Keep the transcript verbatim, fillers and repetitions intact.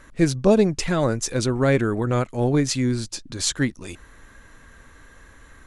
His budding talents as a writer were not always used discreetly.